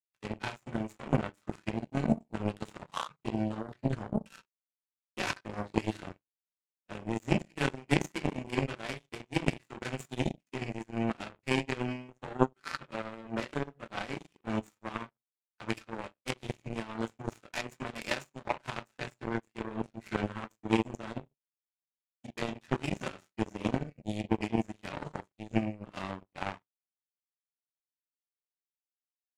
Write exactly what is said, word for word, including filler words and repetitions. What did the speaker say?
den passenden Sammler zu finden und das auch genau hinhaut. Ja, genau so hinhaut. Äh, wir sind wieder so ein bisschen in dem Bereich, der hier nicht so ganz liegt, in diesem äh, Pagan, Folk, äh, Metal-Bereich. Und zwar habe ich vor etlichen Jahren, das muss eines meiner ersten Rock-Hard-Festivals hier bei uns im schönen Harz gewesen sein, die Band Theresas gesehen. Die bewegen sich ja auch auf diesem, äh, ja,